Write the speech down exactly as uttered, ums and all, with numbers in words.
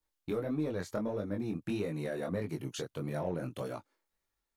joiden mielestä me olemme niin pieniä ja merkityksettömiä olentoja,